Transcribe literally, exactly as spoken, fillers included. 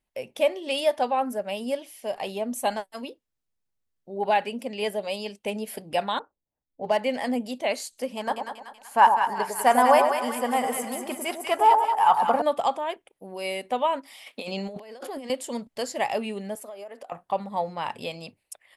كان ليا طبعا زمايل في ايام ثانوي، وبعدين كان ليا زمايل تاني في الجامعة، وبعدين انا جيت عشت هنا. فاللي في سنوات لسنة سنين كتير كده اخبارنا اتقطعت. وطبعا يعني الموبايلات ما كانتش منتشرة قوي، والناس غيرت ارقامها وما يعني